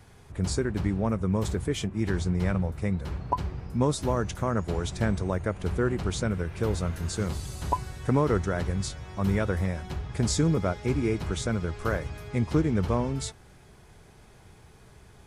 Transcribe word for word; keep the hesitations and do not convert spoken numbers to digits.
Considered to be one of the most efficient eaters in the animal kingdom. Most large carnivores tend to like up to thirty percent of their kills unconsumed. Komodo dragons, on the other hand, consume about eighty-eight percent of their prey, including the bones,